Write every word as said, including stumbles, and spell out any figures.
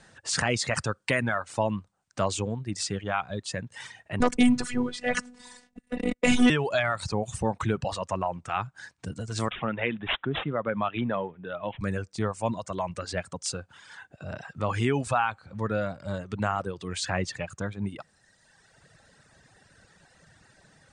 scheidsrechter-kenner van DAZN, die de Serie A uitzendt. En dat interview is echt heel erg, toch, voor een club als Atalanta. Dat, dat is wordt gewoon een hele discussie waarbij Marino, de algemene directeur van Atalanta, zegt dat ze uh, wel heel vaak worden uh, benadeeld door de scheidsrechters. En die